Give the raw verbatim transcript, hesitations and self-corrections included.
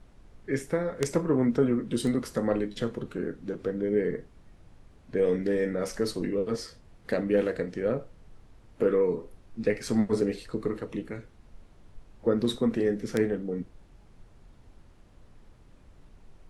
Esta, esta pregunta yo, yo siento que está mal hecha porque depende de, de dónde nazcas o vivas, cambia la cantidad, pero ya que somos de México creo que aplica. ¿Cuántos continentes hay en el mundo?